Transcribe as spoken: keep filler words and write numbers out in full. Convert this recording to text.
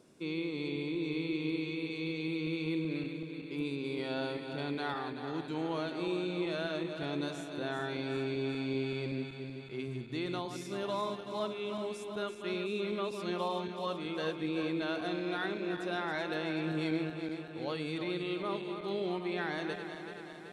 إياك نعبد وإياك نستعين اهدنا الصراط المستقيم صراط الذين أنعمت عليهم غير المغضوب عليهم